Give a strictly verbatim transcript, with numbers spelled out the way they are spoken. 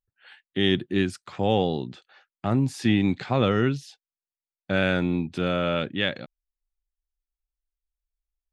It is called Unseen Colors, and uh, yeah,